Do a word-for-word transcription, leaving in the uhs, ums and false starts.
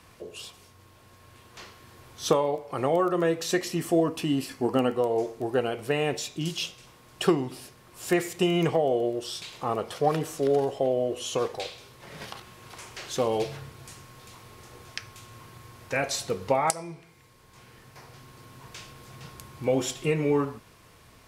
So in order to make sixty-four teeth, we're going to go, we're going to advance each tooth fifteen holes on a twenty-four hole circle. So that's the bottom most inward